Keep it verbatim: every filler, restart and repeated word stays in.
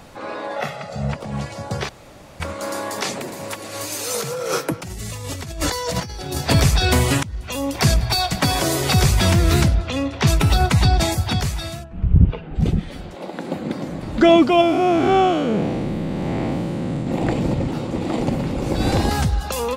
Go, go!